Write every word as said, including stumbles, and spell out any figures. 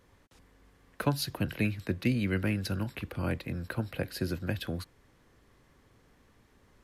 Consequently, the D remains unoccupied in complexes of metals.